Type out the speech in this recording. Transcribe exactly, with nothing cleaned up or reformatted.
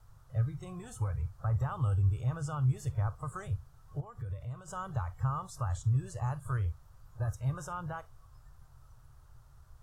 everything newsworthy by downloading the Amazon Music app for free. Or go to amazon dot com slash news ad free. That's Amazon dot com.